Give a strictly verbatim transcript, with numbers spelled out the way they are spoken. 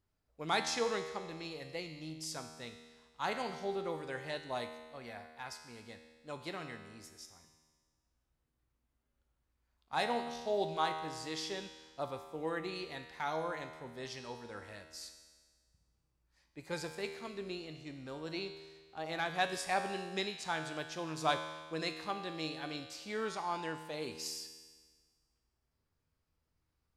When my children come to me and they need something, I don't hold it over their head like, oh yeah, ask me again. No, get on your knees this time. I don't hold my position of authority and power and provision over their heads. Because if they come to me in humility, uh, and I've had this happen many times in my children's life, when they come to me, I mean, tears on their face.